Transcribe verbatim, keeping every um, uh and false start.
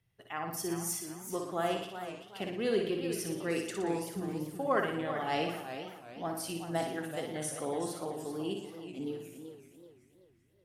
ounces look like can really give you some great tools moving forward in your life once you've met your fitness goals, hopefully, and you've